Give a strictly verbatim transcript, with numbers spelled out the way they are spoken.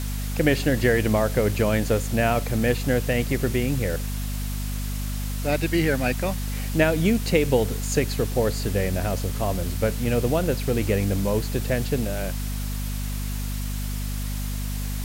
Commissioner Jerry DeMarco joins us now. Commissioner, thank you for being here. Glad to be here, Michael. Now, you tabled six reports today in the House of Commons, but you know, the one that's really getting the most attention, uh,